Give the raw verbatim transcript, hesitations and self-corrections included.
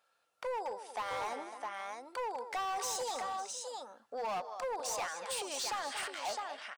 不烦烦不高兴，我不想去上海。